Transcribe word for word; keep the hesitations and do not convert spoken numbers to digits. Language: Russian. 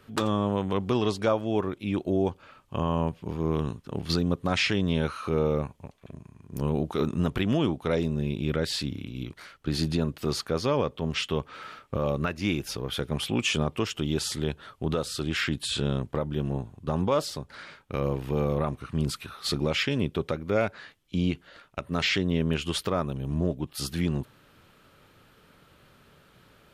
был разговор и о взаимоотношениях напрямую Украины и России. И президент сказал о том, что надеется, во всяком случае, на то, что если удастся решить проблему Донбасса в рамках Минских соглашений, то тогда и отношения между странами могут сдвинуться